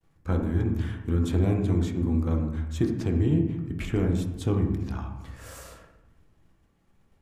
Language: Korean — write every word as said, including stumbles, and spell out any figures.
하는 이런 재난정신건강 시스템이 필요한 시점입니다.